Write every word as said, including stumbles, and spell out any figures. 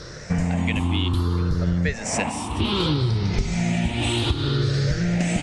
I'm gonna be a physicist.